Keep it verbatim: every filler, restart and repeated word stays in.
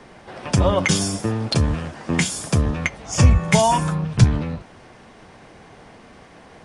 Uh. See, Funk.